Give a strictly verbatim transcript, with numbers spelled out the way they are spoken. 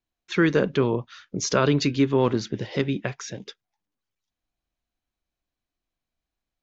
through that door and starting to give orders with a heavy accent.